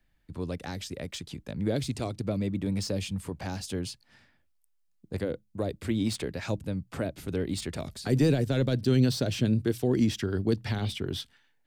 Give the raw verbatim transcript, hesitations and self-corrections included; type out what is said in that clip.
people would like actually execute them. You actually talked about maybe doing a session for pastors, like a right pre-Easter, to help them prep for their Easter talks. I did. I thought about doing a session before Easter with pastors